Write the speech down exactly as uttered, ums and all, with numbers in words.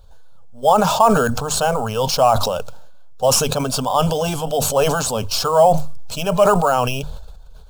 one hundred percent real chocolate. Plus, they come in some unbelievable flavors like churro, peanut butter brownie,